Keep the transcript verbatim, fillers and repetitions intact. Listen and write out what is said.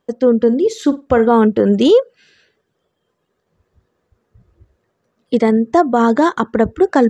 ఉంటుంది, సూపర్గా ఉంటుంది. ఇదంతా బాగా అప్పుడప్పుడు కలుపు